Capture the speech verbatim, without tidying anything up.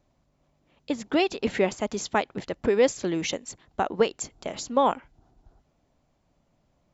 It's great if you're satisfied with the previous solutions, but wait, there's more.